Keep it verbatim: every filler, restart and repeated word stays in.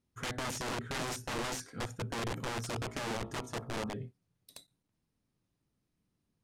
Pregnancy increases the risk of the baby also becoming a diploid body.